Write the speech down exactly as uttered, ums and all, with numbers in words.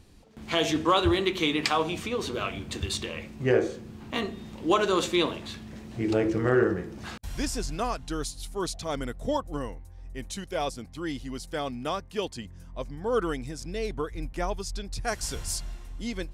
Has your brother indicated how he feels about you to this day? Yes. And what are those feelings? He'd like to murder me. This is not Durst's first time in a courtroom. In two thousand three, he was found not guilty of murdering his neighbor in Galveston, Texas. Even